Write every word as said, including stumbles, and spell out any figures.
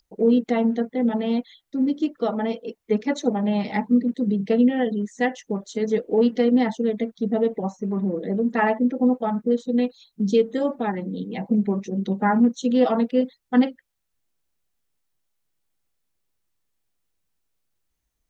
ওই টাইমটাতে মানে তুমি কি ক- মানে এ- দেখেছো মানে এখন কিন্তু বিজ্ঞানীরা রিসার্চ করছে যে ওই টাইমে আসলে এটা কিভাবে পসিবল হলো, এবং তারা কিন্তু কোনো কনক্লুশনে যেতেও পারেনি এখন পর্যন্ত। কারণ হচ্ছে গিয়ে অনেকে অনেক